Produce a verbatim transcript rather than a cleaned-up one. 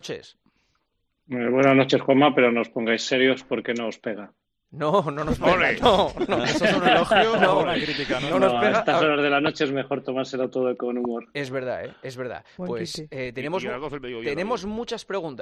noches. Eh, buenas noches, Juanma, pero no os pongáis serios porque no os pega. No, no nos pega. No, no. ¿Eso es un elogio no, o una crítica? No, no, no nos pega. A estas horas de la noche es mejor tomárselo todo con humor. Es verdad, ¿eh? Es verdad. Buen pues eh, tenemos, tenemos muchas preguntas.